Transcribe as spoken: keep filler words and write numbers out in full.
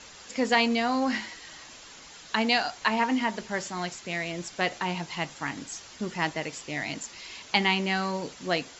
because I know, I know I haven't had the personal experience, but I have had friends who've had that experience. And I know, like,